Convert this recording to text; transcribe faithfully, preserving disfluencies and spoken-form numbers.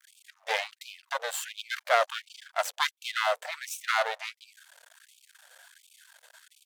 studenti. Adesso il mercato aspetti la trimestrale di